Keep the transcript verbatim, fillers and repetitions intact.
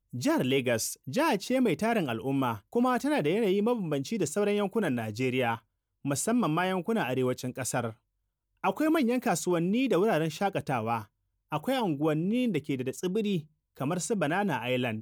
Jihar Legas jiha ce mai tarin al'umma kuma tana da yanayi mabambanci da sauran yankunan Najeriya, musamman ma yankunan arewacin ƙasar. Akwai manyan kasuwanni da wuraren shakatawa, akwai unguwanni da ke da tsibiri kamar su Banana Island